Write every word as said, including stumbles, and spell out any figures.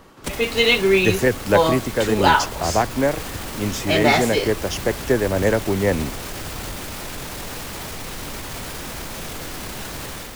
De fet, la crítica de Nietzsche a Wagner incideix en aquest aspecte de manera punyent.